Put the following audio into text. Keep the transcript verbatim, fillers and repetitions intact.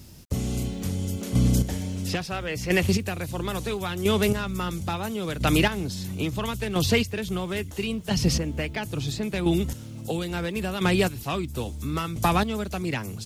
Xa sabes, se necesitas reformar o teu baño, ven a Mampabaño Bertamiráns. Infórmate no seis tres nove, trinta, sesenta e catro, sesenta e un ou en Avenida da Maía dezaoito. Mampabaño Bertamiráns.